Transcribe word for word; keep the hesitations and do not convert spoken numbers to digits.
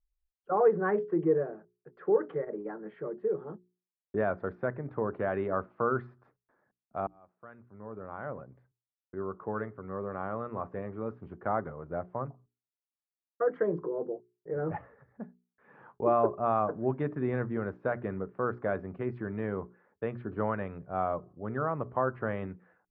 It's always nice to get a, a tour caddy on the show too, huh? Yeah, it's our second tour caddy, our first uh, friend from Northern Ireland. We were recording from Northern Ireland, Los Angeles, and Chicago. Was that fun? Our train's global, you know? Well, uh, we'll get to the interview in a second, but first, guys, in case you're new, thanks for joining. Uh, when you're on the PAR train,